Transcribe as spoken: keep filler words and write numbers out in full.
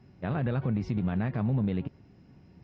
Ideal adalah kondisi di mana kamu memiliki